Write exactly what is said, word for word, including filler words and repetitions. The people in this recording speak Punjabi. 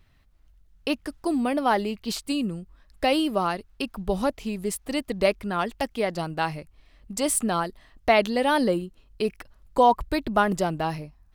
ਇੱਕ ਘੁੰਮਣ ਵਾਲੀ ਕਿਸ਼ਤੀ ਨੂੰ ਕਈ ਵਾਰ ਇੱਕ ਬਹੁਤ ਹੀ ਵਿਸਤ੍ਰਿਤ ਡੈਕ ਨਾਲ ਢੱਕਿਆ ਜਾਂਦਾ ਹੈ, ਜਿਸ ਨਾਲ ਪੈਡਲਰਾਂ ਲਈ ਇੱਕ 'ਕਾਕਪਿਟ' ਬਣ ਜਾਂਦਾ ਹੈ।